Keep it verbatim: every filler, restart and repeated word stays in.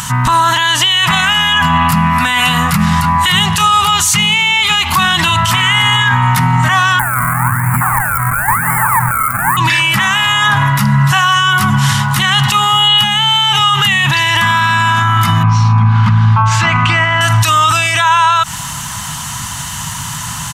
Podrás llevarme en tu bolsillo y cuando quiera tu mirada y a tu lado me verás. Sé que todo irá.